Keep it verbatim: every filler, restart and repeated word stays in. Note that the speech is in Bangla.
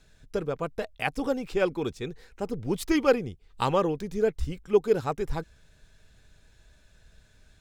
নিরাপত্তার ব্যাপারটা এতখানি খেয়াল করেছেন তা তো বুঝতেই পারিনি! আমার অতিথিরা ঠিক লোকের হাতে থাক